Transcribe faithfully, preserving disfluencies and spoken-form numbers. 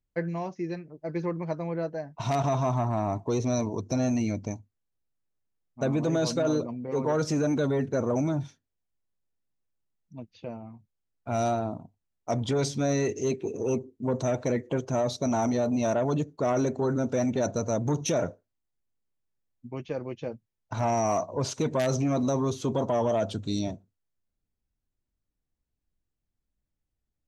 But now season episode में खत्म हो जाता है। हाँ हाँ हाँ हाँ हाँ, कोई इसमें उतने नहीं होते। हाँ तभी तो वही मैं तो उसका ना, लंबे एक हो और जाते। सीजन का वेट कर रहा हूँ मैं। अच्छा। हाँ। अब जो इसमें एक एक वो था, करेक्टर था, उसका नाम याद नहीं आ रहा, वो जो काले कोट में पहन के आता था, बुचर। Butcher butcher. हाँ, उसके पास भी मतलब सुपर पावर आ चुकी है।